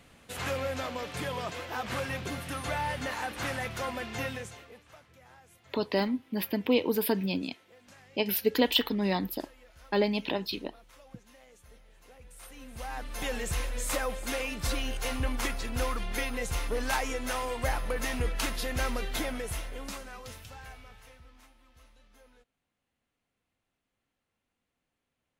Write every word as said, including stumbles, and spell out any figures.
Potem następuje uzasadnienie, jak zwykle przekonujące, ale nieprawdziwe.